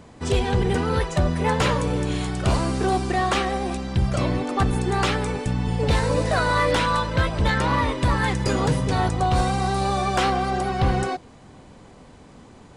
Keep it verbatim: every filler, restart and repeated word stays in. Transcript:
ជាមនុស្សចុងក្រោយកុំព្រួប្រែកុំខ្វាត់ស្នេហ៍នឹងថាលោកមិនដែរតែព្រោះស្នេហ៍បង